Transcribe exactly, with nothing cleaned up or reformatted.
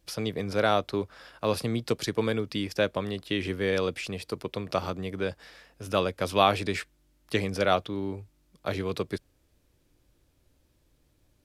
psaný v inzerátu a vlastně mít to připomenutý v té paměti živě je lepší, než to potom tahat někde zdaleka, zvlášť když těch inzerátů a životopisů